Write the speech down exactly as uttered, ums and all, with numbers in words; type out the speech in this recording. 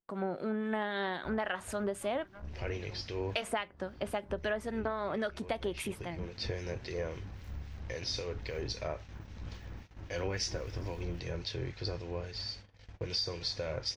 como una, una razón de ser. Party next door. Exacto, exacto, pero eso no, no quita que existan. Turn that down, and so it goes up. And always start with the volume down too, because otherwise, when the song starts,